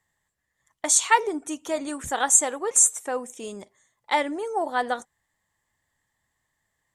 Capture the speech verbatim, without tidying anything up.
Acḥal n tikkal i wteɣ aserwal s tfawtin, armi uɣaleɣ